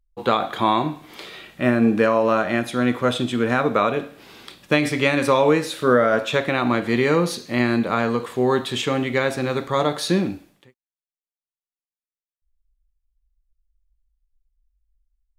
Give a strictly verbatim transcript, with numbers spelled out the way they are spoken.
dot com, and they'll uh, answer any questions you would have about it. Thanks again, as always, for uh, checking out my videos, and I look forward to showing you guys another product soon.